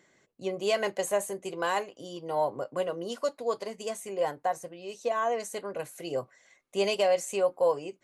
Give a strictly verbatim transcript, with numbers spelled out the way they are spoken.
Y un día me empecé a sentir mal y no, bu- bueno, mi hijo estuvo tres días sin levantarse, pero yo dije, ah, debe ser un resfrío, tiene que haber sido COVID.